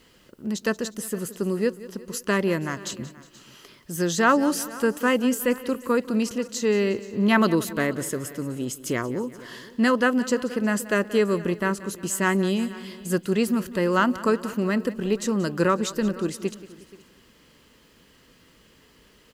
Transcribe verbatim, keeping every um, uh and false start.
нещата ще се възстановят по стария начин. За жалост, това е един сектор, който мисля, че няма да успее да се възстанови изцяло. Неотдавна четох една статия в британско списание за туризма в Тайланд, който в момента приличал на гробище на туристически